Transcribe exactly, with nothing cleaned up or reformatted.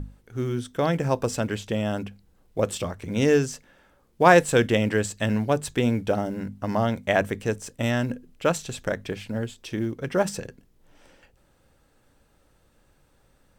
who's going to help us understand what stalking is, why it's so dangerous, and what's being done among advocates and justice practitioners to address it.